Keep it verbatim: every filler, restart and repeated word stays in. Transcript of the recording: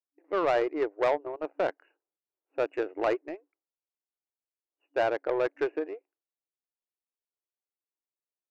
a variety of well-known effects, such as lightning, static electricity,